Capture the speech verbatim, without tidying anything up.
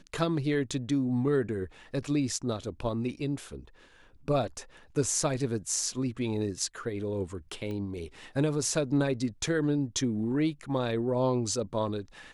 come here to do murder, at least not upon the infant. But the sight of it sleeping in its cradle overcame me, and of a sudden I determined to wreak my wrongs upon it,